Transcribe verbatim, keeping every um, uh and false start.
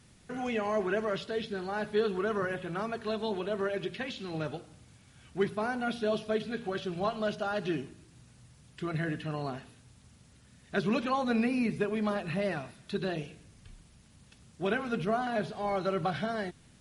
Wherever we are, whatever our station in life is, whatever our economic level, whatever our educational level, we find ourselves facing the question, what must I do to inherit eternal life? As we look at all the needs that we might have today, whatever the drives are that are behind